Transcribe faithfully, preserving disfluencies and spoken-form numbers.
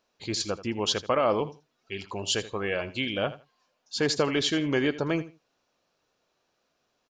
legislativo separado, el Consejo de Anguila, se estableció inmediatamente.